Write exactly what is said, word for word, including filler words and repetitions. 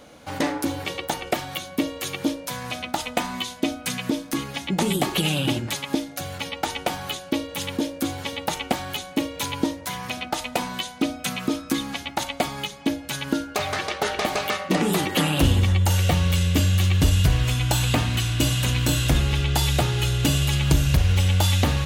D-Game.